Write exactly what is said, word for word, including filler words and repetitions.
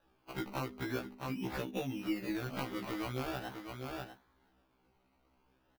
Allt det där, allt som omgivningen använder att göra.